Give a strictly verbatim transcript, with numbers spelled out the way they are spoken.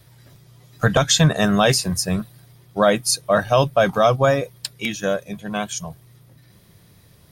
Production and licensing rights are held by Broadway Asia International.